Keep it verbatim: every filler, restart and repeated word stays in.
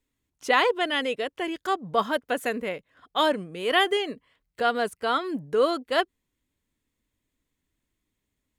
چائے بنانے کا طریقہ بہت پسند ہے اور میرا دن کم از کم دو کپ